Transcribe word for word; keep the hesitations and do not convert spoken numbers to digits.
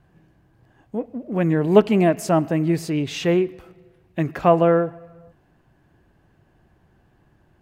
When you're looking at something, you see shape and color